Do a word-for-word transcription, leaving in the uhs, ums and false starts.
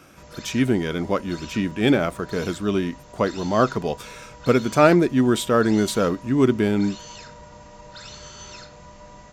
achieving it, and what you've achieved in Africa is really quite remarkable. But at the time that you were starting this out, you would have been